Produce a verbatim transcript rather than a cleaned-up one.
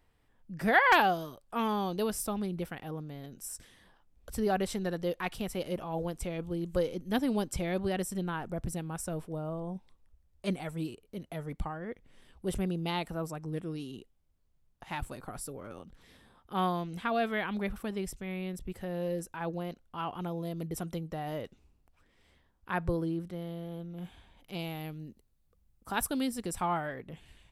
girl, um, there was so many different elements to the audition that I did. I can't say it all went terribly, but it, nothing went terribly. I just did not represent myself well in every in every part, which made me mad because I was like literally halfway across the world. Um, however, I'm grateful for the experience because I went out on a limb and did something that I believed in. And classical music is hard.